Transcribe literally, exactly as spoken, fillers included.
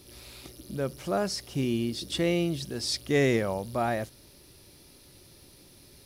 The plus keys change the scale by a